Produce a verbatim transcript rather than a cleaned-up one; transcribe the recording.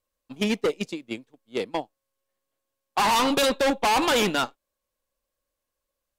hi te ichi ding thu pi mo ahang bel to pa mai na